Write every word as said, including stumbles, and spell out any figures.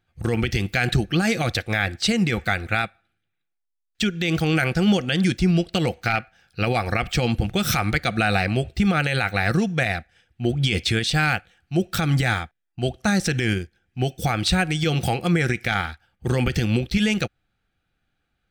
รวมไปถึงการถูกไล่ออกจากงานเช่นเดียวกันครับจุดเด่นของหนังทั้งหมดนั้นอยู่ที่มุกตลกครับระหว่างรับชมผมก็ขำไปกับหลายๆมุกที่มาในหลากหลายรูปแบบมุกเหยียดเชื้อชาติมุกคำหยาบมุกใต้สะดือมุกความชาตินิยมของอเมริการวมไปถึงมุกที่เล่นกับ